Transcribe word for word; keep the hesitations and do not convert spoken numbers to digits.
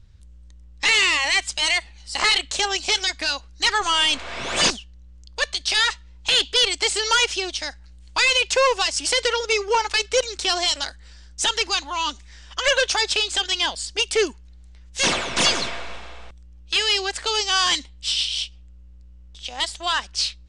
Ah, that's better. So how did killing Hitler go? Never mind. What the cha? Hey, beat it, this is my future. Why are there two of us? You said there'd only be one if I didn't kill Hitler. Something went wrong. I'm gonna go try change something else. Me too. Huey, what's going on? Shh. Just watch.